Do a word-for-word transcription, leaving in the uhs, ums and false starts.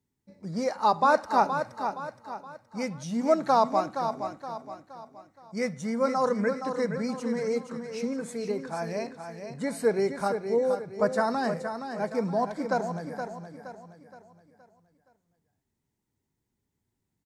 یہ آپات کا یہ جیون کا آپات کا یہ جیون اور مرت کے بیچ میں ایک چھین سی ریکھا ہے جس ریکھا کو بچانا ہے تاکہ موت کی طرف نہ جائے.